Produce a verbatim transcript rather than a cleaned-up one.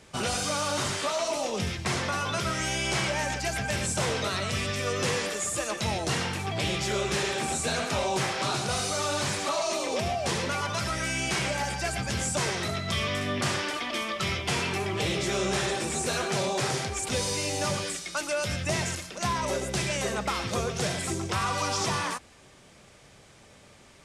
Blood runs cold. My memory has just been sold. My angel is the centerfold. Angel is the centerfold. My blood runs cold. My memory has just been sold. Angel is the centerfold. Slipping notes under the desk. Well, I was thinking about her dress. I was shy.